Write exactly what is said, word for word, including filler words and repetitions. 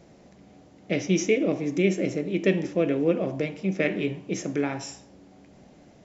As he said of his days as an intern before the world of banking fell in, it's a blast.